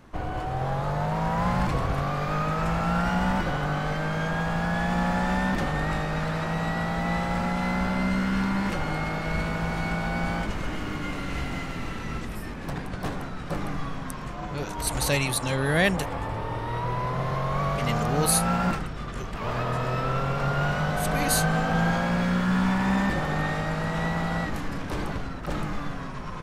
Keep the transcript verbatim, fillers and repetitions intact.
This Mercedes no rear end. Been in the walls. Squeeze.